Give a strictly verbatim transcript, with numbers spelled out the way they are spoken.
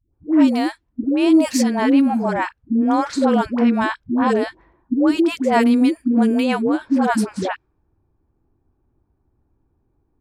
खायनो बे नेरसोनारि महरा नर्स सलन्थाइमा आरो वैदिक जारिमिन मोन्नैयावबो सरासनस्रा।